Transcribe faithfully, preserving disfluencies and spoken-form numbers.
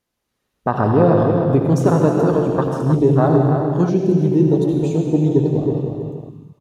Par ailleurs, des conservateurs du Parti libéral rejetaient l'idée d'instruction obligatoire.